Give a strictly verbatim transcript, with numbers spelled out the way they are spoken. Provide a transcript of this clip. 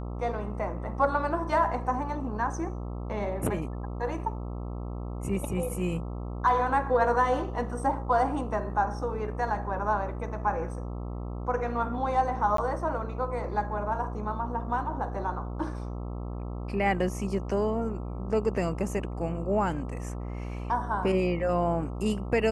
que lo intentes. Por lo menos ya estás en el gimnasio, eh, Sí, ahorita, sí, sí, y sí. hay una cuerda ahí, entonces puedes intentar subirte a la cuerda a ver qué te parece. Porque no es muy alejado de eso, lo único que la cuerda lastima más las manos, la tela no. Claro, sí, yo todo lo que tengo que hacer con guantes. Ajá. Pero, y, pero